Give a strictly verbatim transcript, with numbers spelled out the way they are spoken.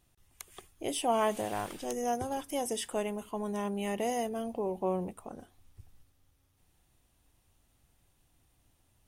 یه شوهر دارم. جدیداً وقتی ازش کاری میخوام و نمیاره من غرغر میکنم.